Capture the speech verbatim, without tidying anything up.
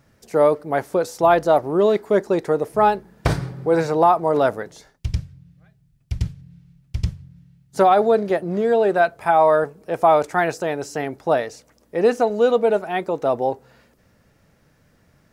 Stroke, my foot slides up really quickly toward the front where there's a lot more leverage. So I wouldn't get nearly that power if I was trying to stay in the same place. It is a little bit of ankle double.